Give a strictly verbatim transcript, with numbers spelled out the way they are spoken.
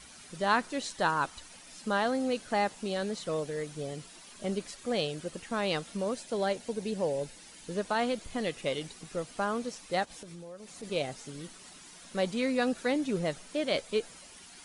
The doctor stopped, smilingly clapped me on the shoulder again, and exclaimed with a triumph most delightful to behold, as if I had penetrated to the profoundest depths of mortal sagacity, "My dear young friend, you have hit it! It